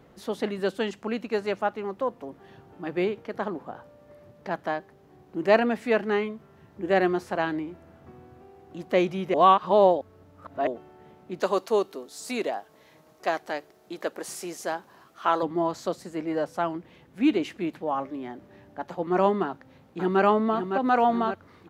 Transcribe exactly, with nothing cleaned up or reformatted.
Socializações políticas e a Fátima Toto, mas bem que tá luha. Kata, não dera me Fernães, não dera me Sarani, e tairi de ho, e ta Toto, Sira, kata, e ta precisa halomo socialização vida espiritual nian. Kata homaromak, e homaromak, homaromak,